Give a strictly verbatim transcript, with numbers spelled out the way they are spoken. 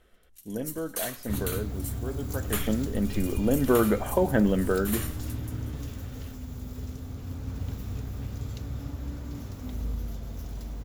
Limburg-Isenburg was further partitioned into Limburg-Hohenlimburg,